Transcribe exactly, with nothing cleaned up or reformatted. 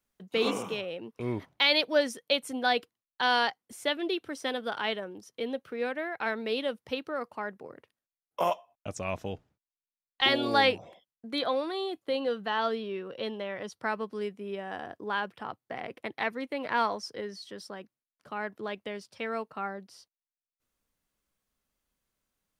base game, Ooh. and it was it's like uh seventy percent of the items in the pre-order are made of paper or cardboard. Oh, that's awful. And Ooh. like the only thing of value in there is probably the uh, laptop bag, and everything else is just like card. Like there's tarot cards.